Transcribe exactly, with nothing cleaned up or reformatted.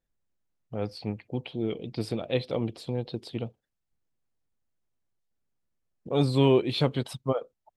Ja, das sind gute, das sind echt ambitionierte Ziele. Also ich habe jetzt mal